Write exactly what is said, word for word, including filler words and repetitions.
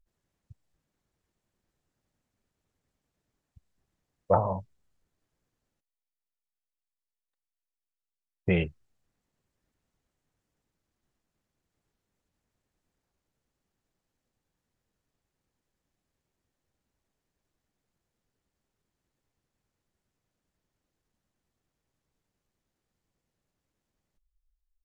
Wow. Sí,